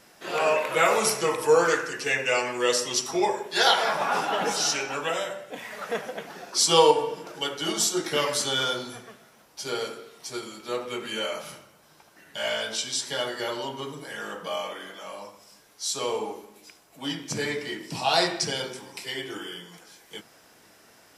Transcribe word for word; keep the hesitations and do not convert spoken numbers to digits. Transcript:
Well, that was the verdict that came down in Wrestlers Court. Yeah. Shit in her bag. So Medusa comes in to, to the W W F, and she's kind of got a little bit of an air about her, you know. So we take a pie tin from catering